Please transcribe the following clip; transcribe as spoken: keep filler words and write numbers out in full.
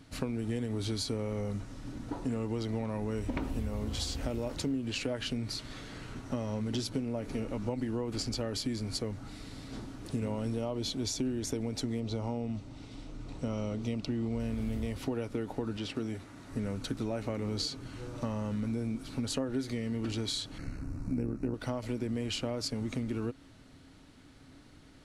From the beginning, was just, uh, you know, it wasn't going our way. You know, just had a lot, too many distractions. Um, it's just been like a, a bumpy road this entire season. So, you know, and obviously this series, they won two games at home. Uh, game three we win, and then game four that third quarter just really, you know, took the life out of us. Um, and then from the start of this game, it was just they were they were confident, they made shots, and we couldn't get a.